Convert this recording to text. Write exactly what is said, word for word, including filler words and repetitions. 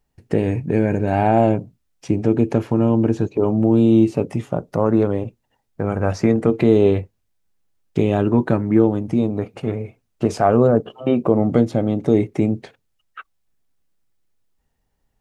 Este, de verdad, siento que esta fue una conversación muy satisfactoria. Me, de verdad siento que, que algo cambió, ¿me entiendes? Que, que salgo de aquí con un pensamiento distinto.